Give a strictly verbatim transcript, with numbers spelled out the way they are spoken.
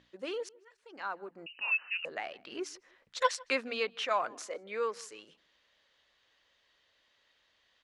There's nothing I wouldn't do for the ladies. Just give me a chance and you'll see.